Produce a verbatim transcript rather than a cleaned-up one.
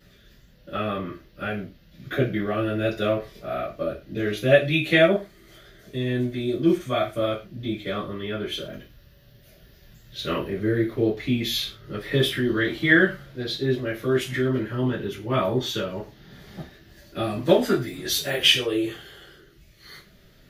Um, I could be wrong on that though, uh, but there's that decal and the Luftwaffe decal on the other side. So a very cool piece of history right here. This is my first German helmet as well, so um, both of these actually